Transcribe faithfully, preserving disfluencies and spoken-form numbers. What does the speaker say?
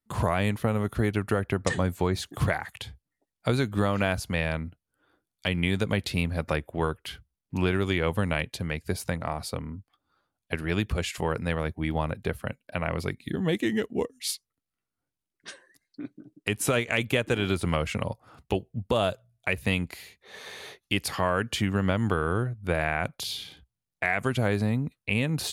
cry in front of a creative director, but my voice cracked. I was a grown ass man. I knew that my team had like worked literally overnight to make this thing awesome. I'd really pushed for it, and they were like, we want it different. And I was like, you're making it worse. It's like, I get that it is emotional, but but I think it's hard to remember that advertising and